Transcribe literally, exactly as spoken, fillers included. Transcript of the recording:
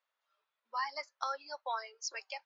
While his earlier poems were kept